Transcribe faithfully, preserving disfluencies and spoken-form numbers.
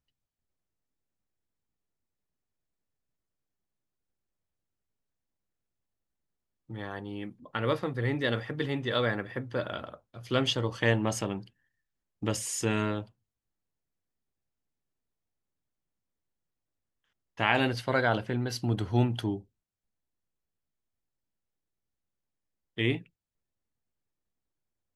يعني انا بفهم في الهندي، انا بحب الهندي قوي، يعني بحب آه، افلام شاروخان مثلا. بس آه، تعالى نتفرج على فيلم اسمه دهوم تو. ايه؟